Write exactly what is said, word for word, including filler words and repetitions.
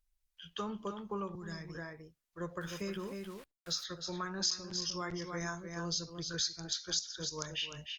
Tothom pot col·laborar-hi, però per fer-ho es recomana ser un usuari real de les aplicacions que es tradueixen.